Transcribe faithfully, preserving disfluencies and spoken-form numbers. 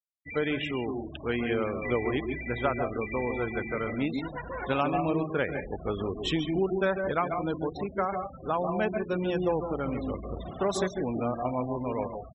Ferișul îi găurit, deja de vreo douăzeci de cărămizi, de la numărul trei au căzut. Și în curte, eram cu nepoțica, la un metru de mie două cărămizi. Într-o secundă am avut noroc.